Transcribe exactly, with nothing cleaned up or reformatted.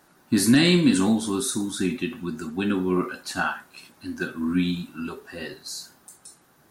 His name is also associated with the Winawer attack in the Ruy Lopez.